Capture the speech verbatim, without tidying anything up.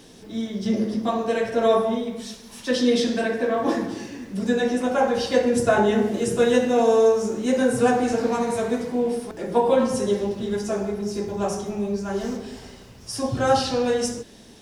I dzięki panu dyrektorowi i wcześniejszym dyrektorom budynek jest naprawdę w świetnym stanie. Jest to jedno, jeden z lepiej zachowanych zabytków w okolicy, niewątpliwie w całym województwie podlaskim, moim zdaniem. Supraśl jest